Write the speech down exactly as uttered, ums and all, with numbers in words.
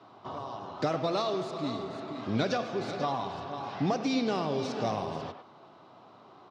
Karbala उसकी, Najaf उसका, Medina उसका।